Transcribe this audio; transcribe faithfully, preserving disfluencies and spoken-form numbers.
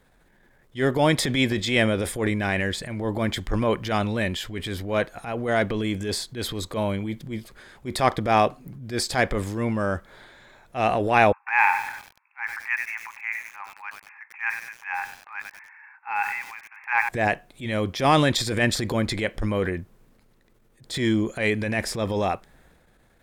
you're going to be the G M of the 49ers, and we're going to promote John Lynch, which is what uh, where I believe this this was going. We we we talked about this type of rumor uh, a while back. I forget the implications of what suggested that, but uh, it was the fact that, you know, John Lynch is eventually going to get promoted to a, the next level up.